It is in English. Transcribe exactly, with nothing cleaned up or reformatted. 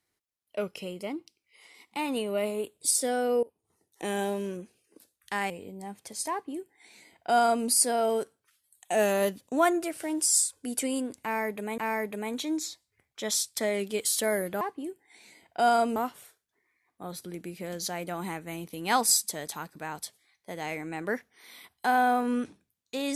Okay then. Anyway, so, um, I enough to stop you. Um, so, uh, one difference between our dimen- our dimensions, just to get started off you, um, off, mostly because I don't have anything else to talk about that I remember, um, is